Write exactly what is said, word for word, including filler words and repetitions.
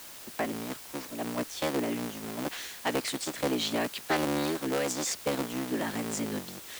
Palmyre couvre la moitié de la une du monde avec ce titre élégiaque, Palmyre, l'oasis perdue de la reine Zénobie.